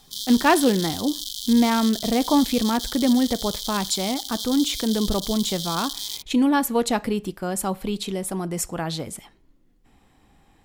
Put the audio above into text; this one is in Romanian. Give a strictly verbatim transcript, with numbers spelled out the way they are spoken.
În cazul meu, mi-am reconfirmat cât de multe pot face atunci când îmi propun ceva și nu las vocea critică sau fricile să mă descurajeze.